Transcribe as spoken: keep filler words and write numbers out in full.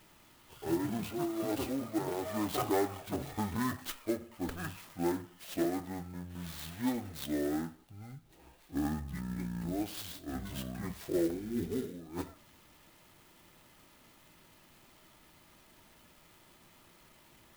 This was all madness angelegt habe, wenn ich vielleicht pseudonymisieren sollten. Äh, was ist T V?